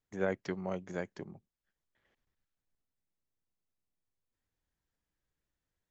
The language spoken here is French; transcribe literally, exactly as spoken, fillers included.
Exactement, exactement.